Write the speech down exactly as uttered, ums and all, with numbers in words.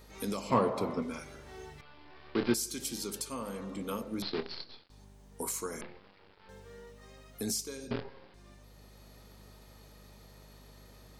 in the heart of the matter, where the stitches of time do not resist or fray. Instead,